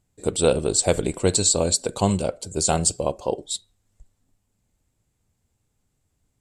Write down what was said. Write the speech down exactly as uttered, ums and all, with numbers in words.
Observers heavily criticized the conduct of the Zanzibar polls.